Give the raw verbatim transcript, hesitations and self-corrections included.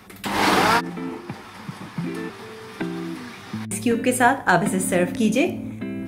इस क्यूब के साथ आप इसे सर्व कीजिए।